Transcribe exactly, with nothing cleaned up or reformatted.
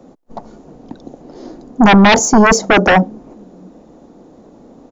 На Марсе есть вода.